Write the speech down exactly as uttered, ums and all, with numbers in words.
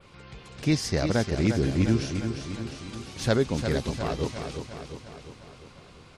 ¿Qué se habrá creído el virus? ¿Sabe con qué era topado?